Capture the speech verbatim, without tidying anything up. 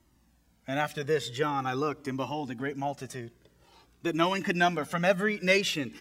And after this, John, I looked, and behold, a great multitude, that no one could number, from every nation